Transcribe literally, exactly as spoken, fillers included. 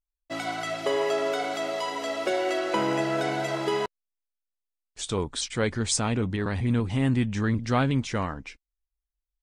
Stoke striker Saido Berahino handed drink driving charge.